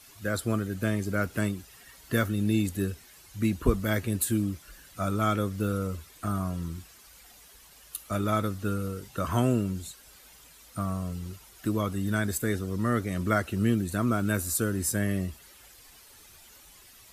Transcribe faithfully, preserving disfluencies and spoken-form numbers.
that's one of the things that I think definitely needs to be put back into a lot of the um, a lot of the the homes um, throughout the United States of America and black communities. I'm not necessarily saying